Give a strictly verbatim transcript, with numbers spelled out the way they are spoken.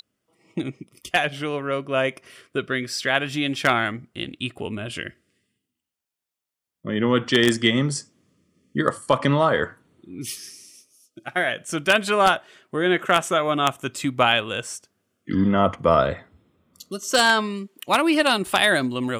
Casual roguelike that brings strategy and charm in equal measure. Well, you know what, Jay's Games? You're a fucking liar. All right, so Dungelot, we're going to cross that one off the to buy list. Do not buy. Let's, um, why don't we hit on Fire Emblem real